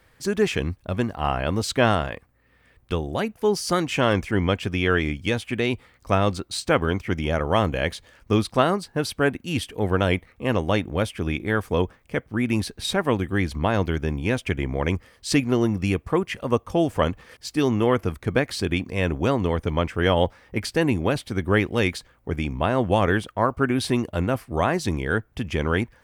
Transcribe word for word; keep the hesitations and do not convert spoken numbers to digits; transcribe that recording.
edition of An Eye on the Sky. Delightful sunshine through much of the area yesterday, clouds stubborn through the Adirondacks. Those clouds have spread east overnight, and a light westerly airflow kept readings several degrees milder than yesterday morning, signaling the approach of a cold front still north of Quebec City and well north of Montreal, extending west to the Great Lakes, where the mild waters are producing enough rising air to generate